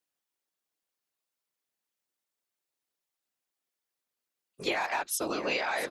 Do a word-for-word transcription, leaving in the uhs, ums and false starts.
Yeah, absolutely. I